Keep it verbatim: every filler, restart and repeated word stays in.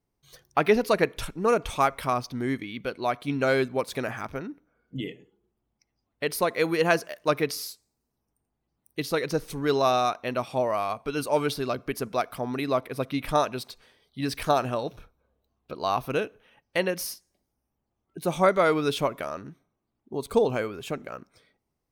I guess it's like a t- not a typecast movie, but like you know what's going to happen. Yeah, it's like it, it has like it's it's like it's a thriller and a horror, but there's obviously like bits of black comedy. Like it's like you can't just you just can't help but laugh at it, and it's it's a hobo with a shotgun. Well, it's called Hobo with a Shotgun,